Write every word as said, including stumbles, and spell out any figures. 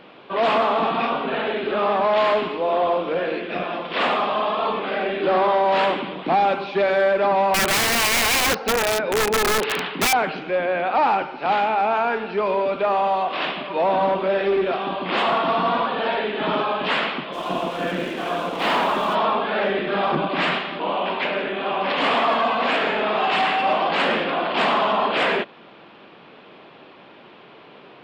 چرا راست او نشته از تن جدا وا ویلا وا ویلا وا ویلا وا ویلا وا ویلا وا ویلا وا ویلا